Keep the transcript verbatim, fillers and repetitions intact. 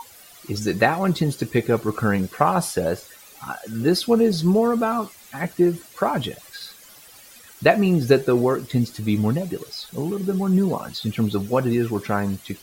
is that that one tends to pick up recurring process. Uh, this one is more about active projects. That means that the work tends to be more nebulous, a little bit more nuanced in terms of what it is we're trying to